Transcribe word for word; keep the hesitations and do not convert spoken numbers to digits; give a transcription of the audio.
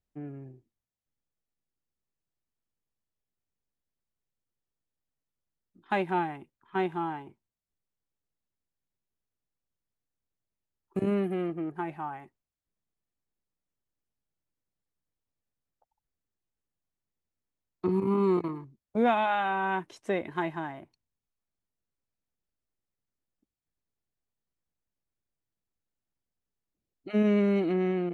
うん。はいはい。はいはい。うん、うん、うん。はいはい。うん。うわー、きつい。はいはい。うん、